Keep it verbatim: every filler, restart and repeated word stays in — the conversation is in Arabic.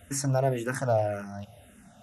بحس ان انا مش داخل